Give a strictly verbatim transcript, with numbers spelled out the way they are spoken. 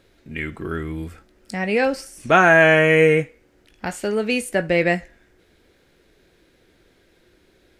New groove. Adios. Bye. Hasta la vista, baby.